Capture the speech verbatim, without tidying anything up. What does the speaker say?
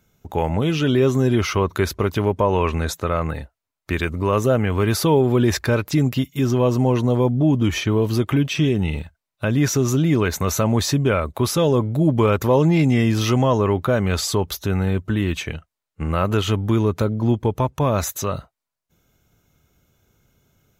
и железной решеткой с противоположной стороны. Перед глазами вырисовывались картинки из возможного будущего в заключении. Алиса злилась на саму себя, кусала губы от волнения и сжимала руками собственные плечи. Надо же было так глупо попасться.